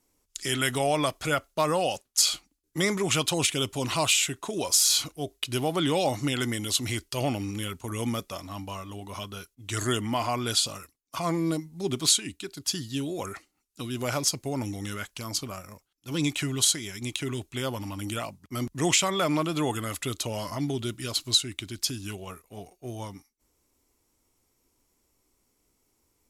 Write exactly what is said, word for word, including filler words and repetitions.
illegala preparat. Min brorsa torskade på en haschpsykos och det var väl jag mer eller mindre som hittade honom nere på rummet där. Han bara låg och hade grymma hallisar. Han bodde på psyket i tio år och vi var hälsade på någon gång i veckan sådär. Det var inget kul att se, inget kul att uppleva när man är en grabb. Men brorsan lämnade drogerna efter ett tag. Han bodde alltså på psyket i tio år och... och